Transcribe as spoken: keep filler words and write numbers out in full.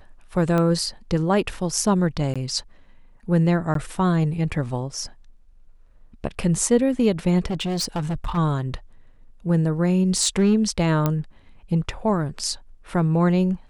for those delightful summer days when there are fine intervals. But consider the advantages of the pond when the rain streams down in torrents from morning